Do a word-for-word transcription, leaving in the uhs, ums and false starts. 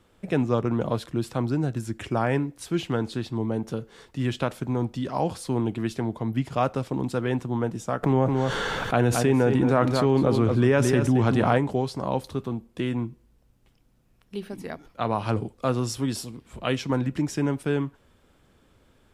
Gänsehaut in mir ausgelöst haben, sind halt diese kleinen zwischenmenschlichen Momente, die hier stattfinden und die auch so eine Gewichtung bekommen, wie gerade der von uns erwähnte Moment. Ich sage nur, nur eine, eine Szene, Szene, die Interaktion, also, also Lea Seydoux hat hier einen großen Auftritt und den liefert sie ab. Aber hallo, also es ist wirklich so, eigentlich schon meine Lieblingsszene im Film.